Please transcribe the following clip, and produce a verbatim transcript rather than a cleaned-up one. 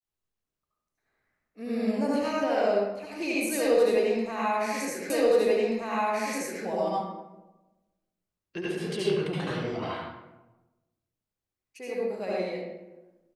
嗯，那他的他可以自由决定他誓死自由决定他誓死是活吗？呃，这个不可以吧？这个不可以。